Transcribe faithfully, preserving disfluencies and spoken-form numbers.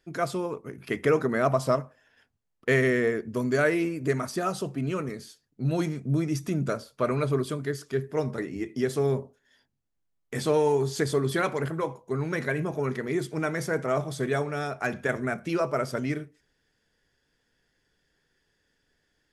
un caso que creo que me va a pasar, eh, donde hay demasiadas opiniones muy, muy distintas para una solución que es, que es pronta. Y, y eso, eso se soluciona, por ejemplo, con un mecanismo como el que me dices, una mesa de trabajo sería una alternativa para salir.